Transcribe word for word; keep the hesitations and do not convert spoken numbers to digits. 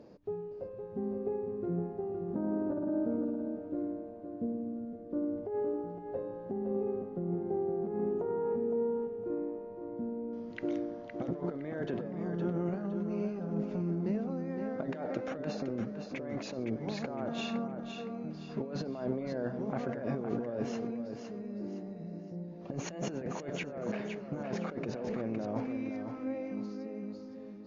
Some scotch. It wasn't my mirror. I forgot who it was. And since it's a quick drug, not as quick as opium though.